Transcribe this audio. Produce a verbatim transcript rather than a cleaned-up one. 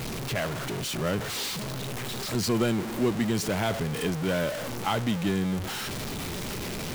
characters, right? And so then what begins to happen is that I begin